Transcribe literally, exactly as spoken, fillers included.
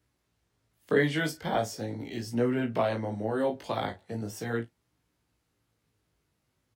Frazier's passing is noted by a memorial plaque in the Saratoga